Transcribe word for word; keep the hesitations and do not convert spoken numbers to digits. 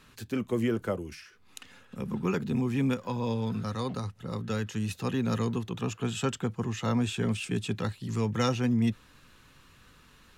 tylko Wielka Ruś. A w ogóle, gdy mówimy o narodach, prawda, czy historii narodów, to troszkę, troszeczkę poruszamy się w świecie takich wyobrażeń, mit.